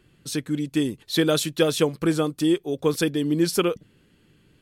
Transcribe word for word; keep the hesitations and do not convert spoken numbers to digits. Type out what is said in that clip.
sécurité. C'est la situation présentée au Conseil des ministres.